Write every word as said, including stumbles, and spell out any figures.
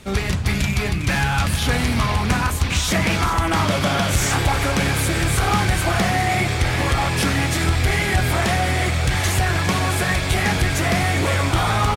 It be enough. Shame on us, shame on all of us. Apocalypse is on its way. We're all trained to be afraid. Just animals that can't contain. We're all